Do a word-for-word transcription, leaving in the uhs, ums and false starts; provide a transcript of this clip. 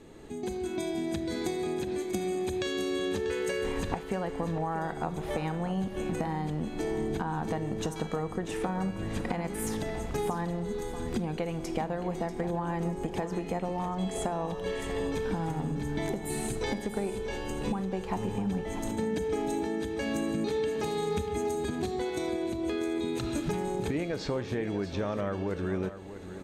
I feel like we're more of a family than, uh, than just a brokerage firm, and it's fun, you know, getting together with everyone because we get along, so um, it's, it's a great, one big happy family. Being associated with John R. Wood Realty